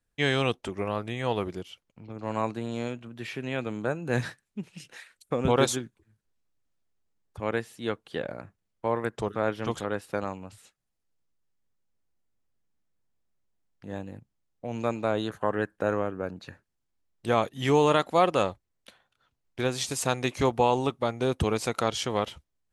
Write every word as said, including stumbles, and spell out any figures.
Ronaldinho'yu unuttuk. Ronaldinho olabilir. Ronaldinho'yu düşünüyordum ben de. Sonra Torres dedim Torres yok ya. Forvet Tor tercihim çok Torres'ten almaz. Yani ondan daha iyi forvetler var bence. ya iyi olarak var da biraz işte sendeki o bağlılık bende de Torres'e karşı var.